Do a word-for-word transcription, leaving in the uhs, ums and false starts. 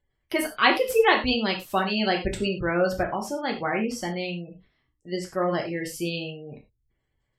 Because I could see that being, like, funny, like, between bros, but also, like, why are you sending this girl that you're seeing